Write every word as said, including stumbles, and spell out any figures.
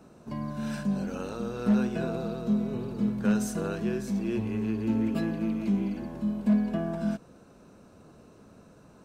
Рая, касаясь дверей.